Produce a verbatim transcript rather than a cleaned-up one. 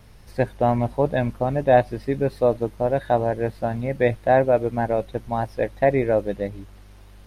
استخدام خود امکان دسترسی به سازوکار خبررسانی بهتر و به مراتب موثرتری را بدهید.